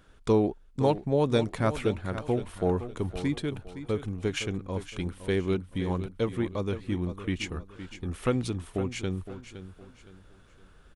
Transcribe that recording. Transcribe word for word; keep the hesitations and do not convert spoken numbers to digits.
Though not more than Catherine had hoped for, completed her conviction of being favored beyond every other human creature in friends and fortune,